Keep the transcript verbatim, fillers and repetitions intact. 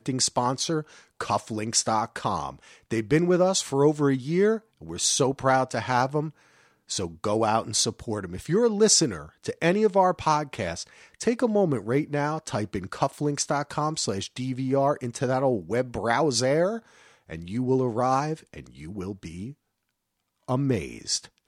sponsor, cufflinks dot com. They've been with us for over a year, and we're so proud to have them. So go out and support them. If you're a listener to any of our podcasts, take a moment right now, type in cufflinks dot com slash D V R into that old web browser, and you will arrive and you will be amazed.